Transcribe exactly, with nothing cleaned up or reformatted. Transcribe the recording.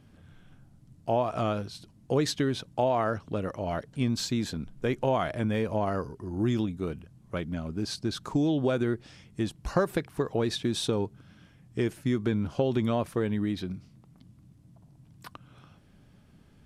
Uh, oysters are, letter R, in season. They are, and they are really good right now. This this cool weather is perfect for oysters, so if you've been holding off for any reason,